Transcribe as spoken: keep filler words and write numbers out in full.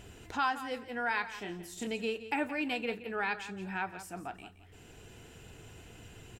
positive interactions to negate every negative interaction you have with somebody.